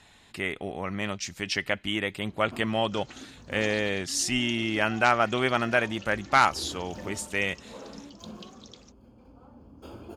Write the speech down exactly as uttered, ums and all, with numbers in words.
che o almeno ci fece capire che in qualche modo eh, si andava, dovevano andare di pari passo queste